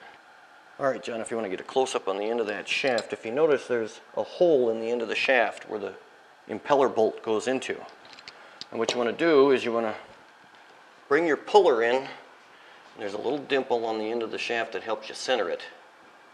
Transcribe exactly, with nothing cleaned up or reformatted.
All right, John, if you want to get a close-up on the end of that shaft, if you notice there's a hole in the end of the shaft where the impeller bolt goes into. And what you want to do is you want to bring your puller in, and there's a little dimple on the end of the shaft that helps you center it.